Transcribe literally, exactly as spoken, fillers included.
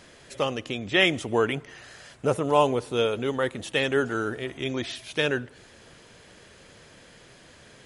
On the King James wording. Nothing wrong with the New American Standard or English Standard